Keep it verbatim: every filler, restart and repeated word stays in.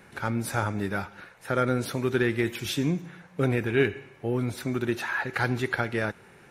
감사합니다. 사랑하는 성도들에게 주신 은혜들을 온 성도들이 잘 간직하게 하시옵소서.